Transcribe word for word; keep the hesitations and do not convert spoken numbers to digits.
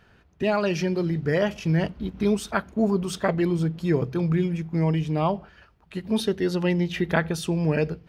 Tem a legenda Liberty, né? E tem os, a curva dos cabelos aqui, ó. Tem um brilho de cunhão original, porque com certeza vai identificar que a sua moeda